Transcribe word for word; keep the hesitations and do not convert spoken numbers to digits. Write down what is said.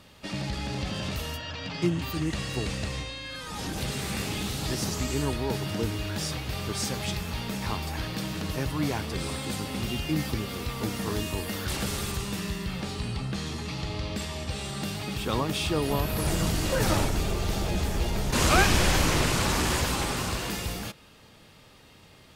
Infinite Void. This is the inner world of livingness, perception, contact. Every afterlife is repeated infinitely over and over. Shall I show off?